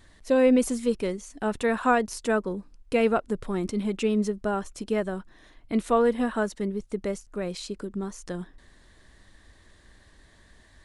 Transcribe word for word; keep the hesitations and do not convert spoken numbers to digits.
Sorry Missus Vickers, after a hard struggle, gave up the point and her dreams of Bath together, and followed her husband with the best grace she could muster.